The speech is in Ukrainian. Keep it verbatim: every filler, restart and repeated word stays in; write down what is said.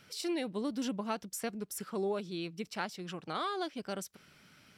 Що не було дуже багато псевдопсихології в дівчачих журналах, яка розповідає